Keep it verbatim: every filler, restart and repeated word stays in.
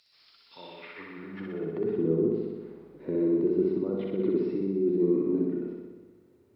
of diff nodes, and this is much better seen using Netlist.